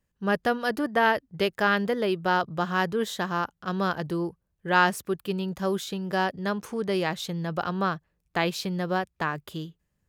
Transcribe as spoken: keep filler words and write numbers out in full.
ꯃꯇꯝ ꯑꯗꯨꯗ ꯗꯦꯛꯀꯥꯟꯗ ꯂꯩꯕ ꯕꯍꯥꯗꯨꯔ ꯁꯥꯍ ꯑꯃ ꯑꯗꯨ ꯔꯥꯖꯄꯨꯠꯀꯤ ꯅꯤꯡꯊꯧꯁꯤꯡꯒ ꯅꯝꯐꯨꯗ ꯌꯥꯁꯤꯟꯅꯕ ꯑꯃ ꯇꯥꯏꯁꯤꯟꯅꯕ ꯇꯥꯈꯤ꯫